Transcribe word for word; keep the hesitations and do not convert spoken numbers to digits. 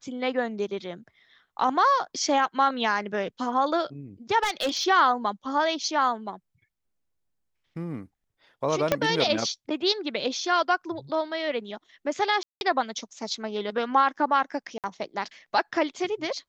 tatiline gönderirim. Ama şey yapmam yani böyle pahalı. Hmm. Ya ben eşya almam. Pahalı eşya almam. Hmm. Valla Çünkü ben böyle eş, dediğim gibi eşya odaklı mutlu olmayı öğreniyor. Mesela şey de bana çok saçma geliyor. Böyle marka marka kıyafetler. Bak kalitelidir